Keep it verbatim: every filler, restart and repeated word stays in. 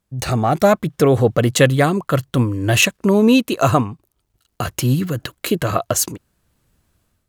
धमातापित्रोः परिचर्यां कर्तुं न शक्नोमीति अहम् अतीव दुःखितः अस्मि।